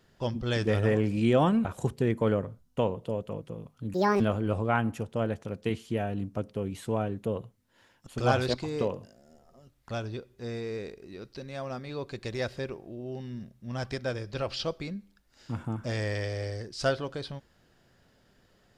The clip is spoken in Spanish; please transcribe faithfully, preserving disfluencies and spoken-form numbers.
Completo, desde ¿no? el guión, ajuste de color, todo, todo, todo, todo. Guión. Los, los ganchos, toda la estrategia, el impacto visual, todo. Nosotros Claro, es hacemos que, todo. claro, yo, eh, yo tenía un amigo que quería hacer un- una tienda de dropshipping. Ajá. Eh, ¿sabes lo que es un